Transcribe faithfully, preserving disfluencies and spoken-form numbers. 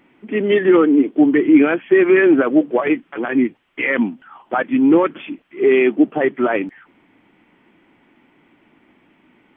timiliyoni kumbe ingasebenza kuGwayidangani Dam but not uh, ku pipeline.